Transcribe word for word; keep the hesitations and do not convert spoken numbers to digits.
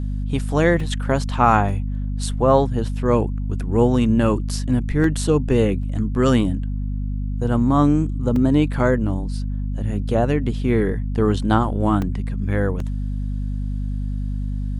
He flared his crest high, swelled his throat with rolling notes, and appeared so big and brilliant that among the many cardinals that had gathered to hear, there was not one to compare with him.